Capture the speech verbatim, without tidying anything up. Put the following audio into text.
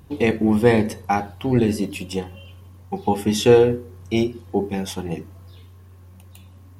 est ouverte à tous les étudiants, aux professeurs et au personnel.